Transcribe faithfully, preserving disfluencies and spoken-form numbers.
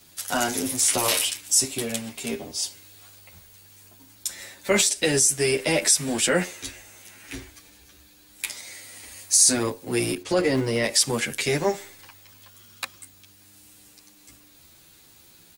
and we can start securing the cables. First is the X motor. So we plug in the X motor cable,